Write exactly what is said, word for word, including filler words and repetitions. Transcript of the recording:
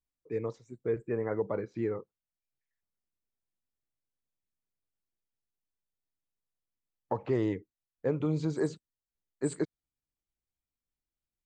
Eh, No sé si ustedes tienen algo parecido. Ok, entonces es, es,